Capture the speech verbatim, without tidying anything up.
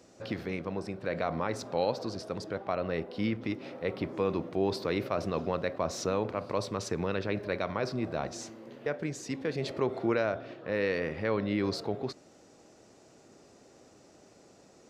Que vem, vamos entregar mais postos, estamos preparando a equipe, equipando o posto aí, fazendo alguma adequação para a próxima semana já entregar mais unidades. E a princípio a gente procura é, reunir os concursos